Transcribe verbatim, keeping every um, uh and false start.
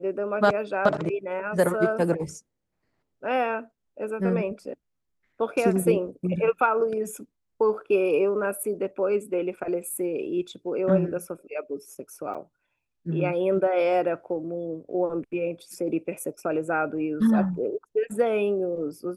Deu uma viajada aí Fizeram vista nessa. grossa. É, Hum, exatamente. Porque entendi. assim, eu falo isso porque eu nasci depois dele falecer e, tipo, eu ainda Uhum, sofri abuso sexual. E uhum. ainda era comum o ambiente ser hipersexualizado e os, Ah, até os desenhos, os